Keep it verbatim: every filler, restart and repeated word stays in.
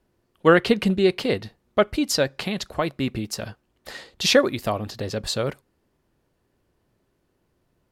where a kid can be a kid, but pizza can't quite be pizza. To share what you thought on today's episode,